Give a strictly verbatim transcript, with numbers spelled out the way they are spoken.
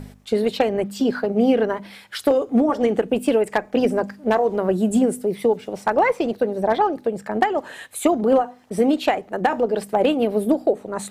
чрезвычайно тихо, мирно, что можно интерпретировать как признак народного единства и всеобщего согласия, никто не возражал, никто не скандалил, все было замечательно, да, благорастворение воздухов у нас